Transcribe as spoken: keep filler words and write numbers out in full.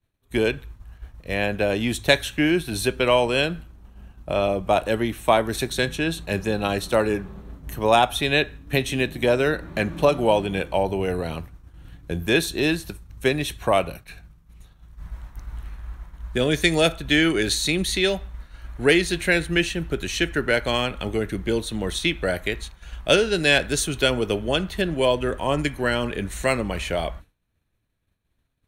good. And uh, use tech screws to zip it all in uh, about every five or six inches. And then I started collapsing it, pinching it together, and plug welding it all the way around. And this is the finished product. The only thing left to do is seam seal, raise the transmission, put the shifter back on. I'm going to build some more seat brackets. Other than that, this was done with a one ten welder on the ground in front of my shop.